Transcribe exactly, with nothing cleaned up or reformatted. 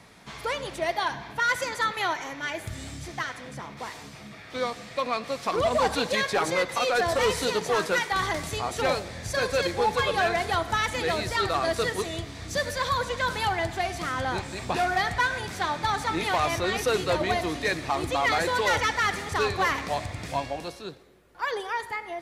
所以你觉得发现上面有 M I C 是大惊小怪？对啊，当然这厂商都自己讲了，他在测试的过程看得很清楚，甚至不会有人有发现有这样子的事情。 是不是后续就没有人追查了？有人帮你找到上面有 M I C 的问题，你把神圣的民主殿堂拿来做，你竟然说大家大惊小怪，网网红的事。二零二三年。